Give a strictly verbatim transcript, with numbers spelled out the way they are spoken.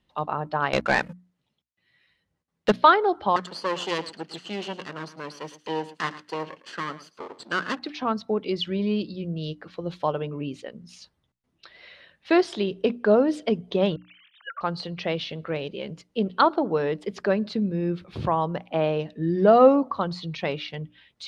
of our diagram. The final part associated with diffusion and osmosis is active transport. Now, active transport is really unique for the following reasons. Firstly, it goes against concentration gradient. In other words, it's going to move from a low concentration